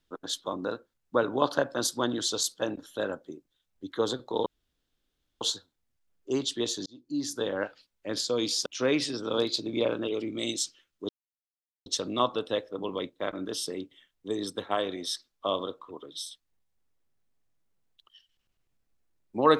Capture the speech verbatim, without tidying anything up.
responder. Well, what happens when you suspend therapy? Because of course, H P S C is there, and so it traces of H D V R N A remains which are not detectable by current assay. There is the high risk of recurrence. More